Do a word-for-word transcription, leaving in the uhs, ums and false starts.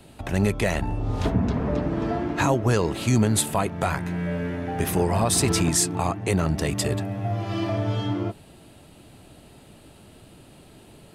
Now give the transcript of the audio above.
happening again. How will humans fight back before our cities are inundated?